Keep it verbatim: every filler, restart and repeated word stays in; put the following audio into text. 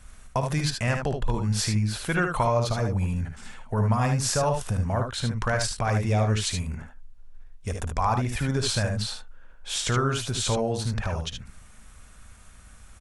Of these ample potencies, fitter cause I ween, were mine self than marks impressed by the outer scene. Yet the body through the sense stirs the soul's intelligence.